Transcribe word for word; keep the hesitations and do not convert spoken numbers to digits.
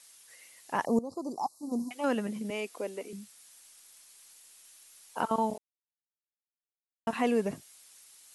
ع- وناخد الاكل من هنا ولا من هناك ولا ايه؟ او حلو ده.